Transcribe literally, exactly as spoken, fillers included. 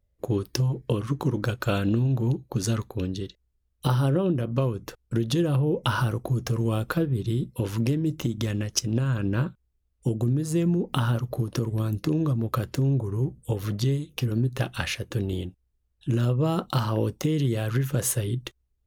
Oruguuto orurikuruga Kanungu kuza Rukungiri. Aha roundabout rugiraho aha ruguuto rwa kabiri ovuga emiti igana kinaana ogumizemu aha ruguuto rwa Ntunga mu Katunguru ovuge kilomita ashatu n'ina. Raba aha hoteri ya Riverside